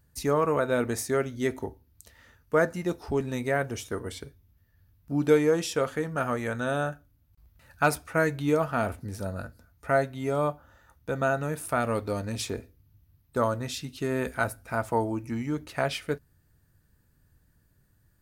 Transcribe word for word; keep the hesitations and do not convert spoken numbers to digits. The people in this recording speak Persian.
بسیار و در بسیار یکو. باید دید کلنگر داشته باشه. بودایی‌های شاخه مهایانه از پرگیا حرف میزنند. پرگیا به معنای فرادانشه. دانشی که از تفاوت‌جویی و کشف